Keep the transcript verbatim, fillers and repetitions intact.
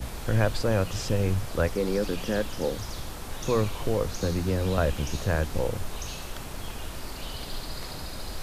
Perhaps I ought to say, like any other tadpole, for of course I began life as a tadpole.